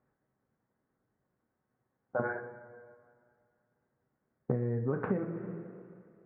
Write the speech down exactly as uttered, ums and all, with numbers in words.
Evet. Ee, bakayım.